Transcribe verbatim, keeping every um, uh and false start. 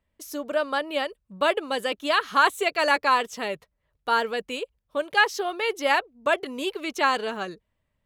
सुब्रमण्यन बड्ड मजकिया हास्य कलाकार छथि। पार्वती, हुनका शोमे जायब बड्ड नीक विचार रहल।